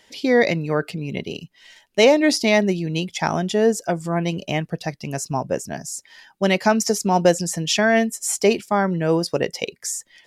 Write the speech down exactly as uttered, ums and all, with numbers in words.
here in your community. They understand the unique challenges of running and protecting a small business. When it comes to small business insurance, State Farm knows what it takes.